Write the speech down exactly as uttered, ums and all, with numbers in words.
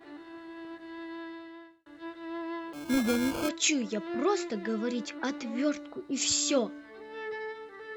Ну я не хочу я просто говорить отвертку и все.